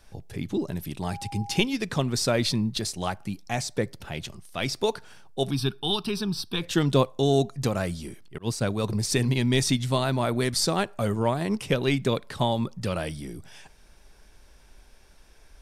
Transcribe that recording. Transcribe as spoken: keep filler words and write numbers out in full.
or people. And if you'd like to continue the conversation, just like the Aspect page on Facebook or visit autism spectrum dot org dot a u. You're also welcome to send me a message via my website, orion kelly dot com dot a u.